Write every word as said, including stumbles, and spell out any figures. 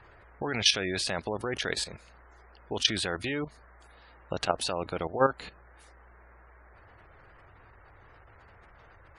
we're going to show you a sample of ray tracing. We'll choose our view, let Topsolid go to work,